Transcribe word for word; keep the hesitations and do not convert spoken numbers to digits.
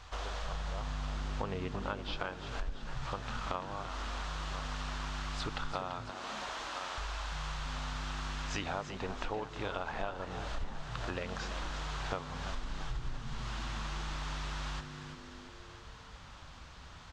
ohne jeden Anschein von Trauer zu tragen. Sie haben den Tod ihrer Herren längst verwunden.